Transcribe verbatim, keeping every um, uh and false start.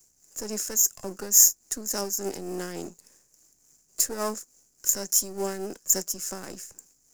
thirty-first August two thousand nine, twelve thirty-one thirty-five.